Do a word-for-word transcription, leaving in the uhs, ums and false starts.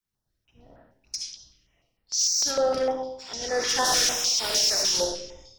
So I'm gonna try to find some